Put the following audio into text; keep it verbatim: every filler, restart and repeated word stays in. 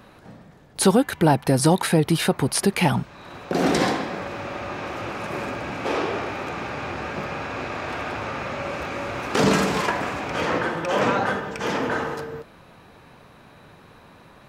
Zurück bleibt der sorgfältig verputzte Kern.